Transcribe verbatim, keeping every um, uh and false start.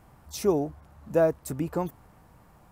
show that to become